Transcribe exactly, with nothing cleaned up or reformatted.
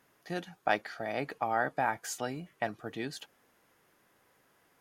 Directed by Craig R. Baxley and produced